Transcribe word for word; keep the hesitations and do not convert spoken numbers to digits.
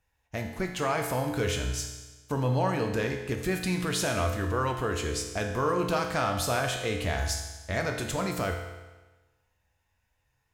and quick-dry foam cushions. For Memorial Day, get fifteen percent off your Burrow purchase at burrow dot com slash A cast and up to twenty-five percent